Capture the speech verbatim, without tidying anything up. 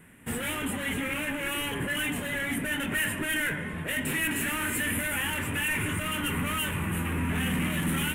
Rose's your overall points leader. He's been the best sprinter. And Tim Johnson for Alex Max is on the front.